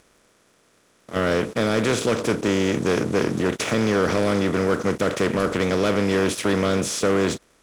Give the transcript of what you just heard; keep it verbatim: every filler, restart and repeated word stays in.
All right, and I just looked at the, the, the your tenure, how long you've been working with Duct Tape Marketing, eleven years, three months. So is